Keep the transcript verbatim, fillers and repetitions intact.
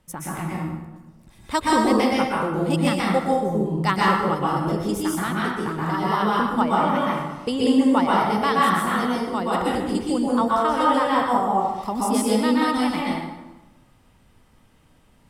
อุตสาหกรรมถ้าคุณไม่ไปปรับปรุงให้การควบคุมการปล่อยปละเลยที่สามารถติดตามได้ว่าคุณปล่อยอะไรปีนึงปล่อยอะไรบ้างสามเดือนปล่อยวัตถุดิบที่คุณเอาเข้าแล้วเวลาออกของเสียมีมากน้อยแค่ไหน